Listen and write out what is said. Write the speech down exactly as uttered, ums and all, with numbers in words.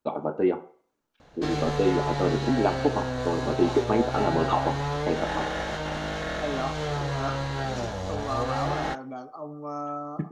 Gọi vợ Ti không? Thì vợ Ti gọi tôi được bốn mươi lăm phút không? Rồi vợ Ti chụp máy trả là bận học không? Hay thật không? Hay đó. Ông vợ bảo là đàn ông